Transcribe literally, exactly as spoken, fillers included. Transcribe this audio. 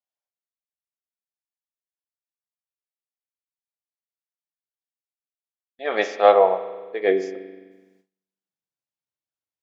Io ho visto la Roma, te che hai visto?